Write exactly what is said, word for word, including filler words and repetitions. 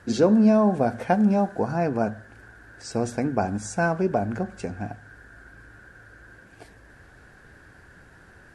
giống nhau và khác nhau của hai vật, so sánh bản sao với bản gốc chẳng hạn.